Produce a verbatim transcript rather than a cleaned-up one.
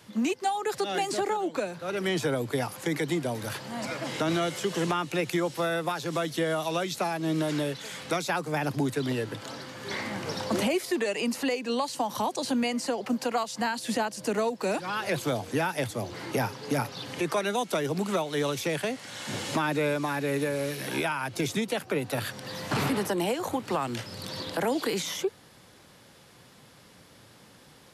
Niet nodig dat nee, mensen dat roken? Dat de mensen roken, ja. Vind ik het niet nodig. Nee. Dan uh, zoeken ze maar een plekje op uh, waar ze een beetje alleen staan. En uh, daar zou ik weinig moeite mee hebben. Want heeft u er in het verleden last van gehad als er mensen op een terras naast u zaten te roken? Ja, echt wel. Ja, echt wel. Ja, ja. Ik kan er wel tegen, moet ik wel eerlijk zeggen. Maar, de, maar de, de, ja, het is niet echt prettig. Ik vind het een heel goed plan. Roken is super.